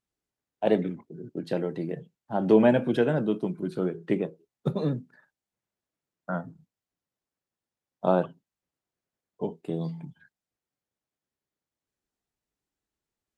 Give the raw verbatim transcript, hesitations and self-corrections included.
अरे बिल्कुल, बिल्कुल, चलो ठीक है। हाँ, दो मैंने पूछा था ना, दो तुम पूछोगे, ठीक है? हाँ, और ओके, ओके।